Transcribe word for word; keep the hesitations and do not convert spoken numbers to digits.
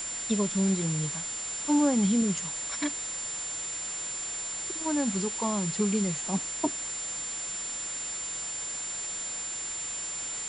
이거 좋은 질문이다. 휴무에는 힘을 줘. 휴무는 무조건 졸린 일상.